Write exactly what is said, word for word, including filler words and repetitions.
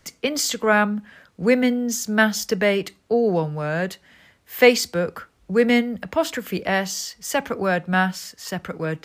Instagram, Women's Masturbate, all one word. Facebook, Women, apostrophe S, separate word mass, separate word